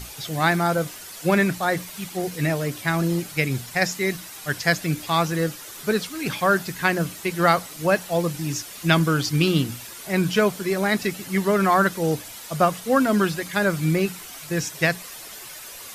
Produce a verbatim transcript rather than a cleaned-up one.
This will rhyme out of one in five people in L A County getting tested are testing positive, but it's really hard to kind of figure out what all of these numbers mean. And Joe, for The Atlantic, you wrote an article about four numbers that kind of make this death